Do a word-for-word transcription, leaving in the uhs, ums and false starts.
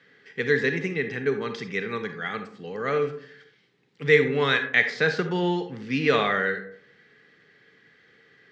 If there's anything Nintendo wants to get in on the ground floor of, they want accessible V R